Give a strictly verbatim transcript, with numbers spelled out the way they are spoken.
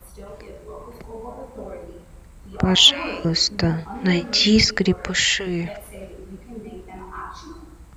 пожалуйста найди скрепыши